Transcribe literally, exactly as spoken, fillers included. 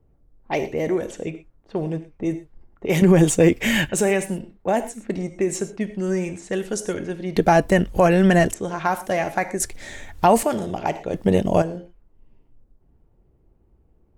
ej, det er du altså ikke, Tone, det, det er du altså ikke. Og så er jeg sådan, what? Fordi det er så dybt nede i ens selvforståelse, fordi det er bare den rolle, man altid har haft, og jeg har faktisk affundet mig ret godt med den rolle.